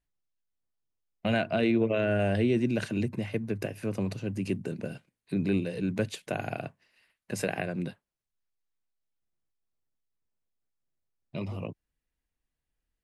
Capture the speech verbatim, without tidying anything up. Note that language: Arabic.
انا ايوه، هي دي اللي خلتني احب بتاع فيفا تمنتاشر دي جدا بقى. ال- الباتش بتاع كاس العالم ده. يا نهار